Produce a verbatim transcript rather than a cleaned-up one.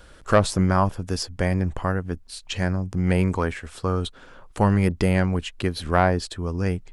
Across the mouth of this abandoned part of its channel, the main glacier flows, forming a dam which gives rise to a lake.